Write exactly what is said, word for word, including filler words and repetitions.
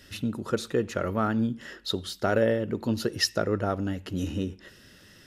Dnešní kuchařské čarování jsou staré, dokonce i starodávné knihy.